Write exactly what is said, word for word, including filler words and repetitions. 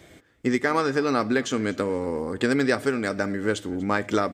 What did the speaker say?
Ειδικά άμα δεν θέλω να μπλέξω με το... και δεν με ενδιαφέρουν οι ανταμοιβές του MyClub